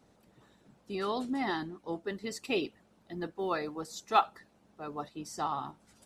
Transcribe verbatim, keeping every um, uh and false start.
The old man opened his cape, and the boy was struck by what he saw.